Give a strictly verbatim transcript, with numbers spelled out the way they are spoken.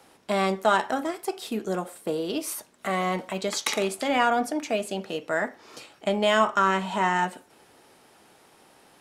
and thought, oh, that's a cute little face, and I just traced it out on some tracing paper, and now I have